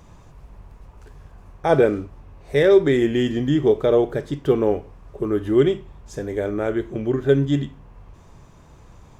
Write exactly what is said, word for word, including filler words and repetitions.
adan heewɓe e leydi ndi ko karaw kaccittono kono joni Sénégal naaɓe ko mburu tan jiɗi